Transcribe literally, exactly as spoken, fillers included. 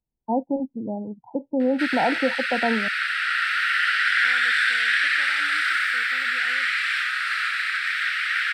تحسي انت يعني بتحسي ان انت اتنقلتي لحتة تانية. اه بس الفكرة بقى ان انت تاخدي اول